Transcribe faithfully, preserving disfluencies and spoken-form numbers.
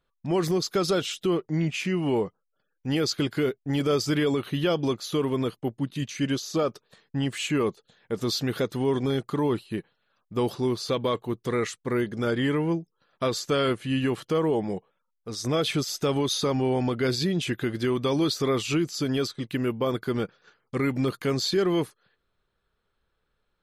Можно сказать, что ничего. Несколько недозрелых яблок, сорванных по пути через сад, не в счет. Это смехотворные крохи. Дохлую собаку Трэш проигнорировал, оставив ее второму. Значит, с того самого магазинчика, где удалось разжиться несколькими банками рыбных консервов,